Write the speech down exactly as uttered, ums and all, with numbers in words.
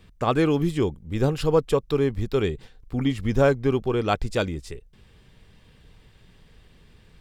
তাঁদের অভিযোগ, বিধানসভার চত্বরের ভিতরে পুলিশ বিধায়কদের ওপরে লাঠি চালিয়েছে